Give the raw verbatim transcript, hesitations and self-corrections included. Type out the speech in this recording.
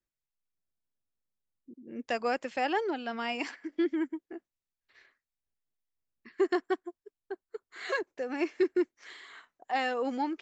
انت جوعت فعلا ولا معايا؟ تمام. آه وممكن